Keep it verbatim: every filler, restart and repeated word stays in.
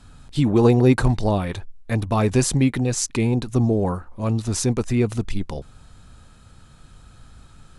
He willingly complied, and by this meekness gained the more on the sympathy of the people.